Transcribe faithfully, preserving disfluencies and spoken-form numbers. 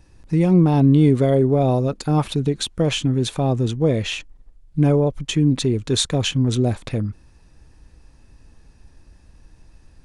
The young man knew very well that after the expression of his father's wish, no opportunity of discussion was left him.